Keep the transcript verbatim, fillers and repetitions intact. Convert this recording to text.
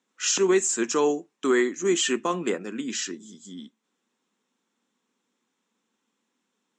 是为磁州对瑞士邦联的历史意义。